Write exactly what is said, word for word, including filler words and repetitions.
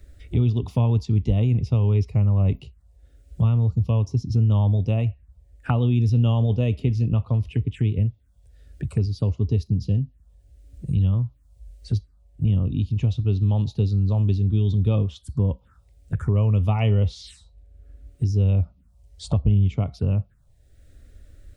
you always look forward to a day, and it's always kind of like, why am I looking forward to this? It's a normal day. Halloween is a normal day. Kids didn't knock on for trick-or-treating because of social distancing, you know. It's just, you know, you can dress up as monsters and zombies and ghouls and ghosts, but a coronavirus is uh, stopping you in your tracks there.